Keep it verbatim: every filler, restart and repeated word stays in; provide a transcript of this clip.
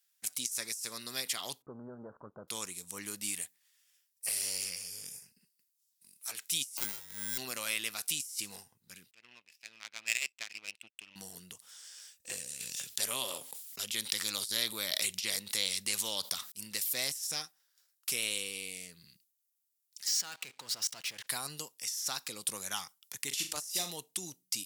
artista che secondo me ha otto milioni di ascoltatori, che voglio dire è altissimo, un numero elevatissimo per, per uno che sta in una cameretta, arriva in tutto il mondo, eh, però la gente che lo segue è gente devota, indefessa, che sa che cosa sta cercando e sa che lo troverà, perché ci passiamo tutti